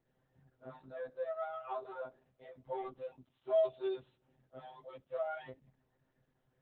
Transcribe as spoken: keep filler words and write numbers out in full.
And there, there are other important sources uh, which I